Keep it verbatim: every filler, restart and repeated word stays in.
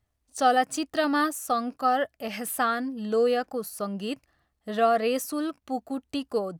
चलचित्रमा शङ्कर, एहसान, लोयको सङ्गीत र रेसुल पुकुट्टीको